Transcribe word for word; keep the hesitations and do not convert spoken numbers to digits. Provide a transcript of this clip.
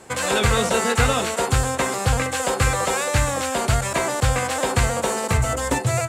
هلا بالأستاذ هيدلال.